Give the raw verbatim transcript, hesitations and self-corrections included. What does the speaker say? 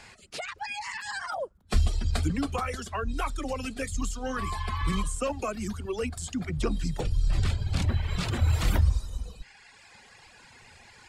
The new buyers are not going to want to live next to a sorority. We need somebody who can relate to stupid young people.